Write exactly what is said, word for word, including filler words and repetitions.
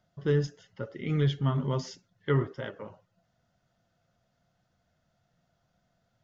noticed that the Englishman was irritable.